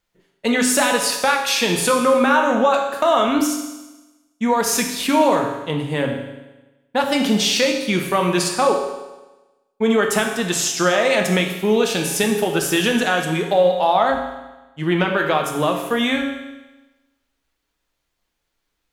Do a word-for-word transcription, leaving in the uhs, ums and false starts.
and your satisfaction. So no matter what comes, you are secure in him. Nothing can shake you from this hope. When you are tempted to stray and to make foolish and sinful decisions, as we all are, you remember God's love for you